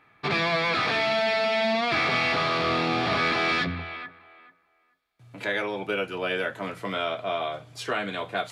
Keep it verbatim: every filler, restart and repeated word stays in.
Okay, I got a little bit of delay there coming from a, a Strymon El Cap